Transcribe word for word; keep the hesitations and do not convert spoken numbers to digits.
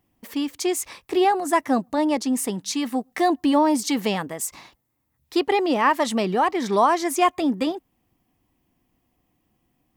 cinquenta, criamos a campanha de incentivo Campeões de Vendas, que premiava as melhores lojas e atendentes